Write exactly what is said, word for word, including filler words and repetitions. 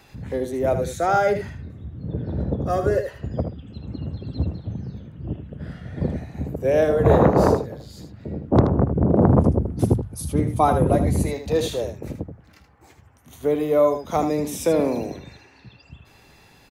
Here's the other side of it. There it is. It's Street Fighter Legacy Edition. Video coming soon.